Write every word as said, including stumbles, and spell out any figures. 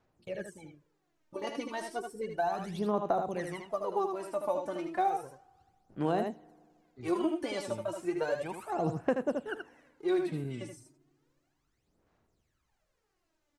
que era assim, mulher tem mais facilidade de notar, por exemplo, quando alguma coisa está faltando em casa, não é? Eu não tenho essa facilidade, eu falo. Eu difícil.